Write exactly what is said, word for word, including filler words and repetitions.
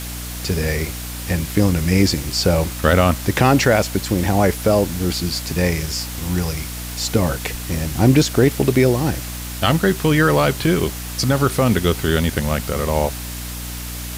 today and feeling amazing. So right on. The contrast between how I felt versus today is really stark, and I'm just grateful to be alive. I'm grateful you're alive too. It's never fun to go through anything like that at all.